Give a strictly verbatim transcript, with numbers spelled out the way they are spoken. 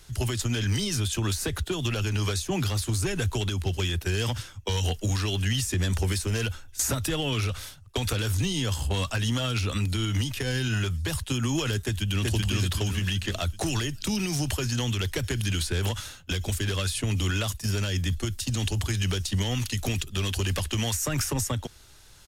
professionnels misent sur le secteur de la rénovation grâce aux aides accordées aux propriétaires. Or, aujourd'hui, ces mêmes professionnels s'interrogent quant à l'avenir, à l'image de Michael Berthelot à la tête de l'entreprise de travaux publics à Courlay, tout nouveau président de la CAPEB des Deux-Sèvres, la Confédération de l'artisanat et des petites entreprises du bâtiment, qui compte dans notre département cinq cent cinquante